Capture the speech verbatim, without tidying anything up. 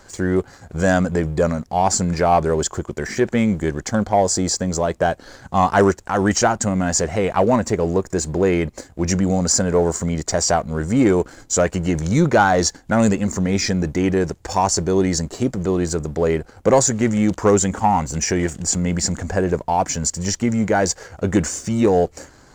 through them. They've done an awesome job. They're always quick with their shipping, good return policies, things like that. Uh, I, re I reached out to them and I said, hey, I want to take a look at this blade. Would you be willing to send it over for me to test out and review so I could give you guys not only the information, the data, the possibilities and capabilities of the blade, but also give you pros and cons and show you some, maybe some competitive options to just give you guys a good feel